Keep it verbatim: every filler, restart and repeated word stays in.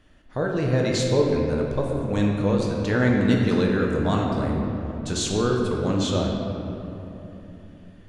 Hardly had he spoken than a puff of wind caused the daring manipulator of the monoplane to swerve to one side.